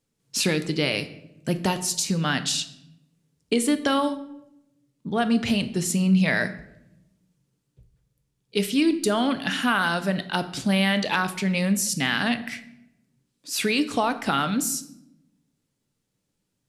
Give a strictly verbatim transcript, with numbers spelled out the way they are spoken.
throughout the day. Like, that's too much. Is it though? Let me paint the scene here. If you don't have an, a planned afternoon snack, three o'clock comes,